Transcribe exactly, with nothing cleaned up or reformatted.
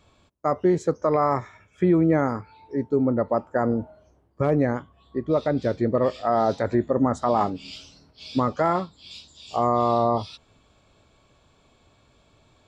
Tapi setelah view-nya itu mendapatkan banyak, itu akan jadi per, uh, jadi permasalahan. Maka uh,